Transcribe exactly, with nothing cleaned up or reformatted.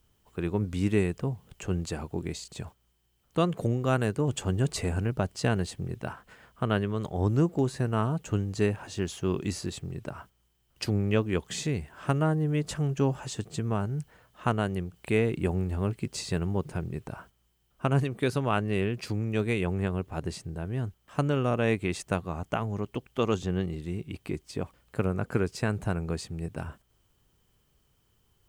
그리고 미래에도 존재하고 계시죠. 또한 공간에도 전혀 제한을 받지 않으십니다. 하나님은 어느 곳에나 존재하실 수 있으십니다. 중력 역시 하나님이 창조하셨지만 하나님께 영향을 끼치지는 못합니다. 하나님께서 만일 중력의 영향을 받으신다면 하늘나라에 계시다가 땅으로 뚝 떨어지는 일이 있겠죠. 그러나 그렇지 않다는 것입니다.